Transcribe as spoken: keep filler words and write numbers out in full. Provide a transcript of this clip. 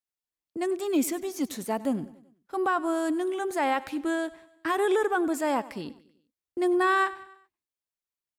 नों दिनैसो बिजि थुजादों, होमबाबो नों लोमजायाखैबो आरो लोरबांबो जायाखै। नोंना